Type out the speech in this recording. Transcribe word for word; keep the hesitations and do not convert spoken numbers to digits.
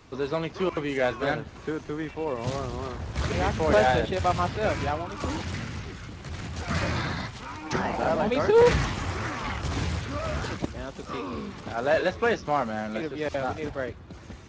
So there's only two of you guys, man. Yeah, two, two v four. Hold on, hold on. Yeah, I can clutch that shit by myself. Y'all want me to? Y'all want me to? Yeah, uh, let, let's play it smart, man. Let's just yeah, not... we need a break.